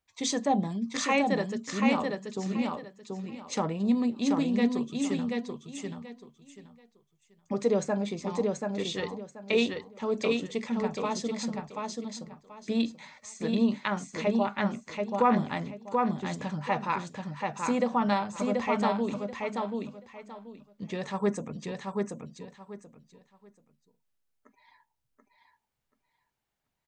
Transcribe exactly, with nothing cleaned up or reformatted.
就是在门开着的这几秒钟里，小林应不应不应该走出去呢？我这里有三个选项，这里有三个选项，就是 A 他会走出去看看发生了什么，发生了什么 ；B 死命按开关按钮，开关门按钮，关门按钮，他很害怕，他很害怕。C 的话呢，他会拍照录影，会拍照录影，拍照录影。你觉得他会怎么？你觉得他会怎么？觉得他会怎么？觉得他会怎么做？